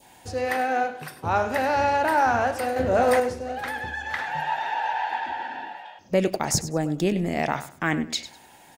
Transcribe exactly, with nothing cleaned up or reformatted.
በሉቃስ ወንጌል ምዕራፍ አንድ